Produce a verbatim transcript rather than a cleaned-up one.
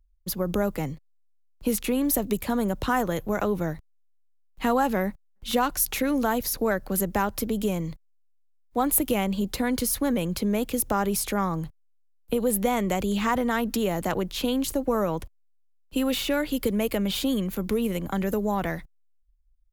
were broken. His dreams of becoming a pilot were over. However, Jacques' true life's work was about to begin. Once again, he turned to swimming to make his body strong. It was then that he had an idea that would change the world. He was sure he could make a machine for breathing under the water.